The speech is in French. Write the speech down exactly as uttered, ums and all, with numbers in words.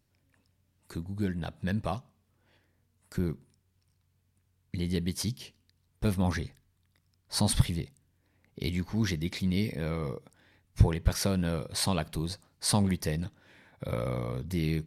que Google n'a même pas, que les diabétiques peuvent manger sans se priver. Et du coup, j'ai décliné euh, pour les personnes sans lactose, sans gluten, euh, des